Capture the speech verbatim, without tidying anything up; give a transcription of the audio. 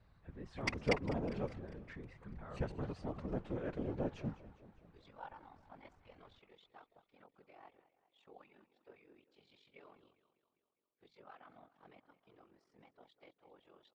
Çok meglio. Chiasma stato letto le ledacia. 藤原の実助の記した古記録である小遊記という一次資料に藤原の為時の娘として登場し